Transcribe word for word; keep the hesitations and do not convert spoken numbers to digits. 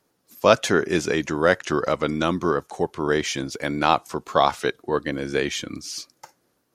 Futter is a director of a number of corporations and not-for-profit organizations.